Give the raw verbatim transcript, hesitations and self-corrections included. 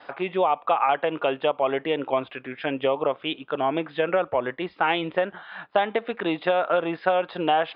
बाकी जो आपका art and culture, polity and constitution, geography, economics, general polity, science and scientific research, national